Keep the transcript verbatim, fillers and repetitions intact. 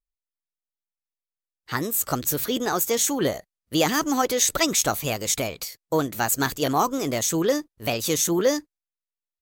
Hans kommt zufrieden aus der Schule. Wir haben heute Sprengstoff hergestellt. Und was macht ihr morgen in der Schule? Welche Schule?